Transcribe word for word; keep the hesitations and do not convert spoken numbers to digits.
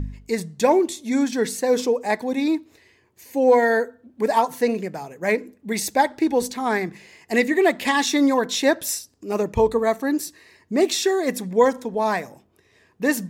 is don't use your social equity for without thinking about it, right? Respect people's time. And if you're going to cash in your chips, another poker reference, make sure it's worthwhile. This